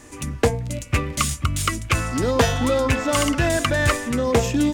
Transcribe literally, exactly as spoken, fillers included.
No clothes on their back, no shoes.